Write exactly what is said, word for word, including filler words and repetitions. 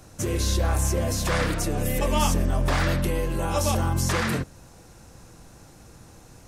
Dish shots, yeah, straight to the face, and I wanna get lost, I'm sick of